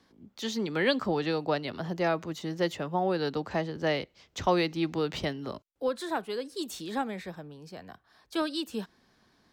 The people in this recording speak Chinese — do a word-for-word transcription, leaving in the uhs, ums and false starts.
就是你们认可我这个观点吗？他第二部其实在全方位的都开始在超越第一部的片子。我至少觉得议题上面是很明显的，就议题